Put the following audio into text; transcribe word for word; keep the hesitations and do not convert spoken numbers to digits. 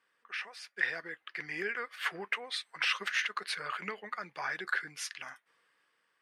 Das Geschoss beherbergt Gemälde, Fotos und Schriftstücke zur Erinnerung an beide Künstler.